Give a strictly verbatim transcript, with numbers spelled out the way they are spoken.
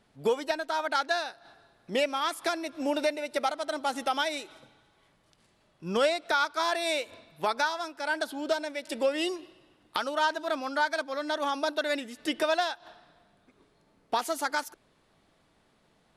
ගොවි ජනතාවට අද මේ මාස් කන්නෙත් මුණ දෙන්න වෙච්ච බරපතල පස්සේ තමයි නොඑක ආකාරයේ වගාවන් කරන්න සූදානම් වෙච්ච ගොවීන් අනුරාධපුර මොණරාගල පොළොන්නරුව හම්බන්තොට වැනි දිස්ත්‍රික්කවල පස සකස්